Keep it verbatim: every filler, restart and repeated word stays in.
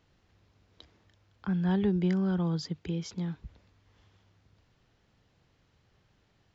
она любила розы песня